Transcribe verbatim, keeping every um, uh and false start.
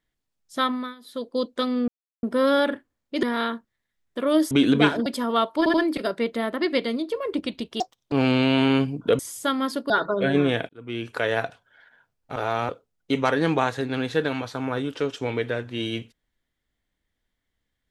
sama suku Tengger itu ya. Terus Lebih, lebih Mbak Jawa pun juga beda, tapi bedanya cuma dikit-dikit. hmm, lebih Sama suku nggak kayak ini banyak. ya, lebih kayak eh, ibaratnya bahasa Indonesia dengan bahasa Melayu cuma cuma beda di